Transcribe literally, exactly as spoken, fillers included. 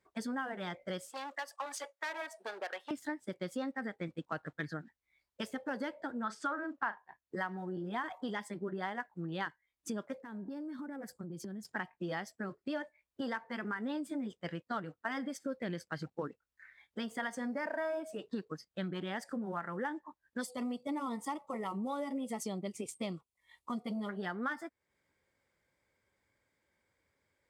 Es una vereda de trescientas once hectáreas donde registran setecientas setenta y cuatro personas. Este proyecto no solo impacta la movilidad y la seguridad de la comunidad, sino que también mejora las condiciones para actividades productivas y la permanencia en el territorio para el disfrute del espacio público. La instalación de redes y equipos en veredas como Barro Blanco nos permiten avanzar con la modernización del sistema, con tecnología más